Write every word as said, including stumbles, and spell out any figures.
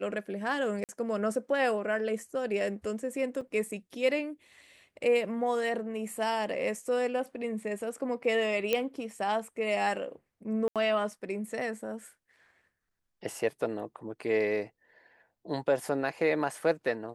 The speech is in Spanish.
lo reflejaron. Es como no se puede borrar la historia. Entonces siento que si quieren eh, modernizar esto de las princesas, como que deberían quizás crear nuevas princesas. Es cierto, ¿no? Como que un personaje más fuerte, ¿no?